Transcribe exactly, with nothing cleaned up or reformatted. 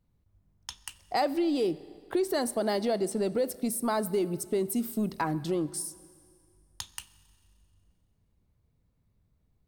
Every year, Christians for Nigeria dey celebrate Christmas Day with plenty food and drinks.